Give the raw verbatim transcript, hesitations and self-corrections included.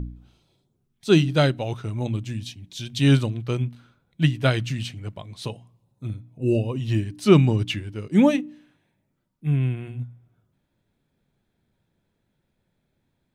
这一代宝可梦的剧情直接荣登历代剧情的榜首。嗯，我也这么觉得，因为，嗯，